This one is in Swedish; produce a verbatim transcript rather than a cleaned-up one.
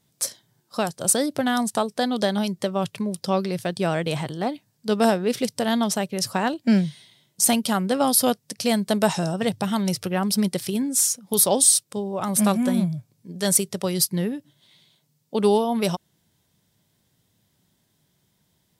sköta sig på den här anstalten och den har inte varit mottaglig för att göra det heller. Då behöver vi flytta den av säkerhetsskäl. Mm. Sen kan det vara så att klienten behöver ett behandlingsprogram som inte finns hos oss på anstalten mm. den sitter på just nu. Och då om vi har